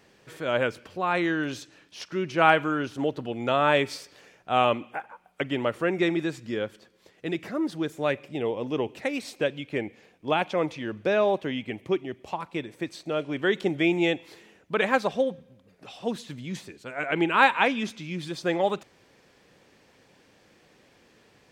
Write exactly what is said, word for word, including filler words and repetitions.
Uh, has pliers, screwdrivers, multiple knives. Um, again, my friend gave me this gift, and it comes with like, you know, a little case that you can latch onto your belt or you can put in your pocket. It fits snugly, very convenient, but it has a whole host of uses. I, I mean, I, I used to use this thing all the time.